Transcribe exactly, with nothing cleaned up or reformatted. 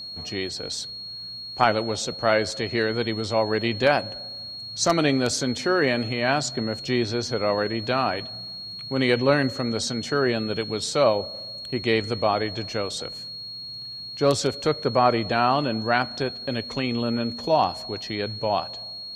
Jesus. Pilate was surprised to hear that he was already dead. Summoning the centurion, he asked him if Jesus had already died. When he had learned from the centurion that it was so, he gave the body to Joseph. Joseph took the body down and wrapped it in a clean linen cloth which he had bought.